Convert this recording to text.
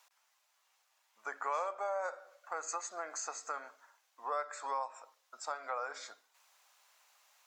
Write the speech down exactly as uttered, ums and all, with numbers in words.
The Glober positioning system works with triangulation.